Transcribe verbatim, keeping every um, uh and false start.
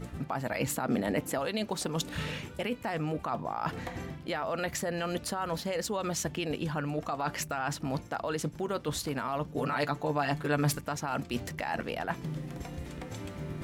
reissaaminen. Että se oli niinku semmoista erittäin mukavaa. Ja onneksi sen on nyt saanut Suomessakin ihan mukavaksi taas, mutta oli se pudotus siinä alkuun aika kova ja kyllä mä sitä tasaan pitkään vielä.